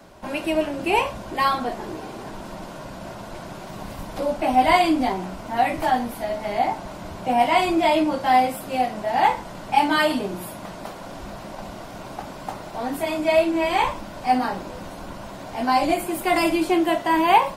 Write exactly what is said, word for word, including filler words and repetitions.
हमें केवल उनके नाम बताने हैं। तो पहला एंजाइम, थर्ड का आंसर है, पहला एंजाइम होता है इसके अंदर एमाइलेज। कौन सा एंजाइम है? एमाइलेज। एमाइलेज किसका डाइजेशन करता है?